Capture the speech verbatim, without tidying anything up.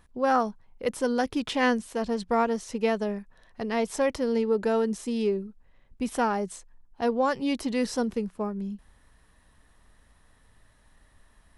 Well, it's a lucky chance that has brought us together, and I certainly will go and see you. Besides, I want you to do something for me.